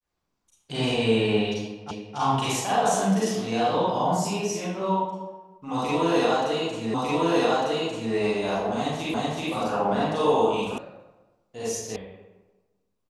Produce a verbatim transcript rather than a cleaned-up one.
Eh, Aunque está bastante estudiado, aún sigue siendo motivo de debate y de, motivo de debate y de argumento y, argumento y contraargumento. Y, este,